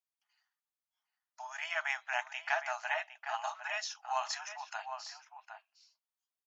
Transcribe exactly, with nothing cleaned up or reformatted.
Podria haver practicat el dret a Londres o als seus voltants.